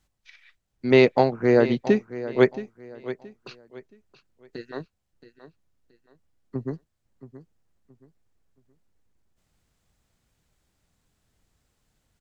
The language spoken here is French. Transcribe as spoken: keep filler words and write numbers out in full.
Mais en réalité, oui. Mhm, mhm,